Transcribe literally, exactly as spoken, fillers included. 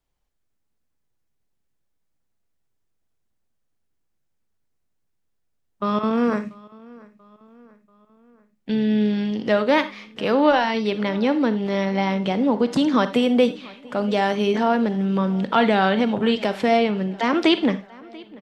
Ờ. Ừm, được á, kiểu à, dịp nào nhớ mình à, là rảnh một cái chuyến Hội Tiên đi. Còn giờ thì thôi mình mình order thêm một ly cà phê rồi mình tám tiếp nè.